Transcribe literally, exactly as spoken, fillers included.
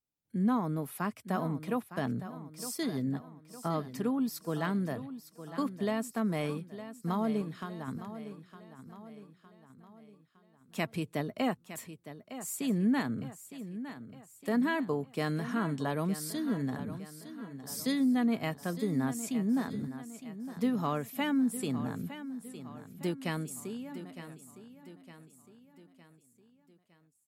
Nanofakta om kroppen, syn av Truls Gålander, uppläst av mig, Malin Halland. Kapitel ett. Sinnen. Den här boken handlar om synen. Synen är ett av dina sinnen. Du har fem sinnen. Du kan se, du kan se, du kan se, du kan se.